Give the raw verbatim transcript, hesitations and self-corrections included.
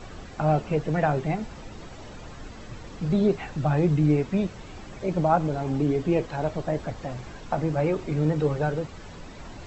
खेतों में डालते हैं। डी भाई डीएपी, एक बात बताओ, डीएपी अट्ठारह सौ का एक कट्टा है। अभी भाई इन्होंने दो हज़ार